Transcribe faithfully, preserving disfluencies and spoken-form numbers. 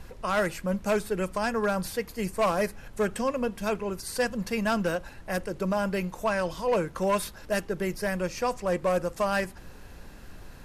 Irishman posted a final round sixty-five for a tournament total of seventeen under at the demanding Quail Hollow course. That to beat Xander Schauffele by the five.